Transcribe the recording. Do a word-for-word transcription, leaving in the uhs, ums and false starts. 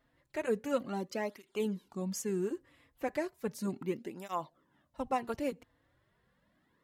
Các đối tượng là chai thủy tinh, gốm sứ và các vật dụng điện tử nhỏ. Hoặc bạn có thể